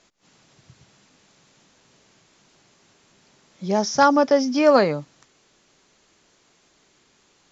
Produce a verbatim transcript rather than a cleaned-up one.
я сам это сделаю